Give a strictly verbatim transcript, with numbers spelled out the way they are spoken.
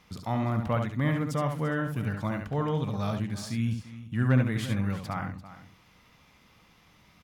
online project management software through their client portal that allows you to see your renovation in real time.